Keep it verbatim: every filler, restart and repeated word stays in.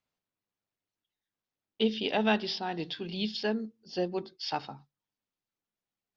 If he ever decided to leave them, they would suffer.